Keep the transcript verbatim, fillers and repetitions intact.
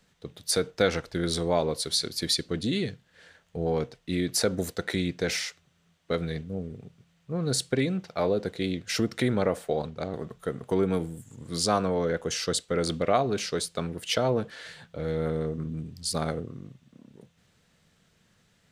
Тобто це теж активізувало це все, ці всі події. От. І це був такий теж певний, ну, ну не спринт, але такий швидкий марафон. Да? Коли ми заново якось щось перезбирали, щось там вивчали, е, не знаю,